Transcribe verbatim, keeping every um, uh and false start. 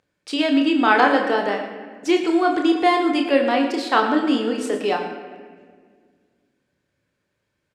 जि'यां मिगी माड़ा लग्गा दा ऐ जे तूं अपनी भैनु दी कड़माई च शामल नेईं होई सकेआ।